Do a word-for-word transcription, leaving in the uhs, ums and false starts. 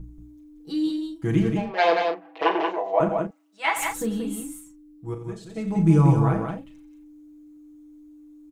E. Good evening, madam. Table for one? Yes, please. Will this table be all right?